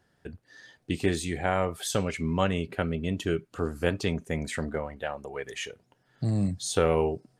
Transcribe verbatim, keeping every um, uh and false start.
because you have so much money coming into it, preventing things from going down the way they should. Mm. So